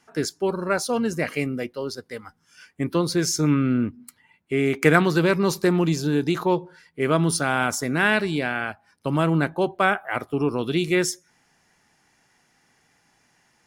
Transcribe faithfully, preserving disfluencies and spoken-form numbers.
por razones de agenda y todo ese tema. Entonces, um, eh, quedamos de vernos. Temuris dijo, eh, vamos a cenar y a tomar una copa. Arturo Rodríguez,